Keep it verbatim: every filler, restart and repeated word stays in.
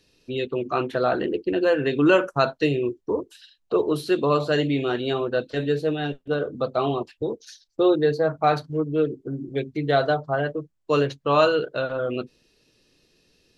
ये तुम काम चला ले, लेकिन अगर रेगुलर खाते हैं उसको तो उससे बहुत सारी बीमारियां हो जाती है। अब जैसे मैं अगर बताऊं आपको, तो जैसे फास्ट फूड जो व्यक्ति ज्यादा खा रहा है तो कोलेस्ट्रॉल